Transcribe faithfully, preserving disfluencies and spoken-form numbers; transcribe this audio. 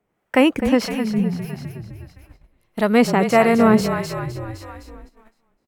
કંઈક થશે. રમેશ આચાર્યનો આશા.